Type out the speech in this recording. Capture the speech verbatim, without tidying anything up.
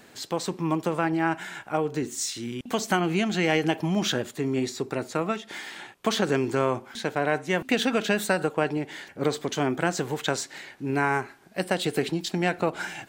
sposób montowania audycji. Postanowiłem, że ja jednak muszę w tym miejscu pracować. Poszedłem do szefa radia. pierwszego czerwca dokładnie rozpocząłem pracę, wówczas na etacie technicznym jako